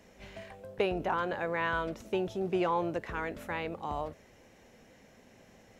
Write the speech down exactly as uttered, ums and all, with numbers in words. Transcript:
being done around thinking beyond the current frame of